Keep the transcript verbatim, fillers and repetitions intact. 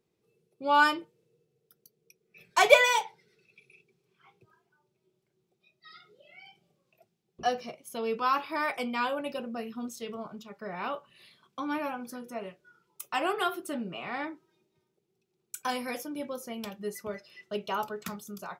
one. I did it! Okay, so we bought her, and now I want to go to my home stable and check her out. Oh my god, I'm so excited. I don't know if it's a mare. I heard some people saying that this horse, like Galloper Thompson's